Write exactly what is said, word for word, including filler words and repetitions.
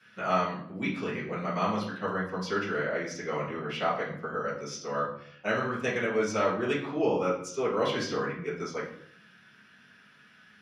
Um, weekly, when my mom was recovering from surgery, I used to go and do her shopping for her at this store. And I remember thinking it was, uh, really cool that it's still a grocery store and you can get this, like